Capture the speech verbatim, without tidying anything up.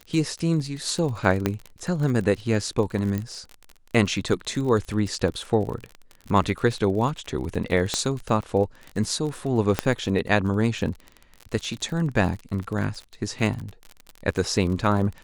He esteems you so highly. Tell him that he has spoken amiss." And she took two or three steps forward. Monte Cristo watched her with an air so thoughtful and so full of affectionate admiration that she turned back and grasped his hand. At the same time,